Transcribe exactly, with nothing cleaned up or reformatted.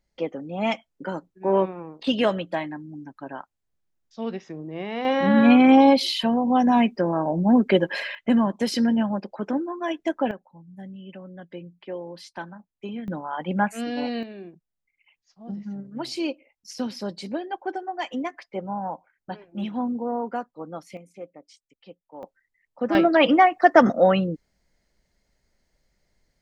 けどね、学校、うん、企業みたいなもんだから。そうですよね。ねえ、しょうがないとは思うけど、でも私もね、ほんと子供がいたからこんなにいろんな勉強をしたなっていうのはありますね。うん。そうですよね。うん、もし、そうそう、自分の子供がいなくても、ま、うんうん、日本語学校の先生たちって結構、子供がいない方も多いん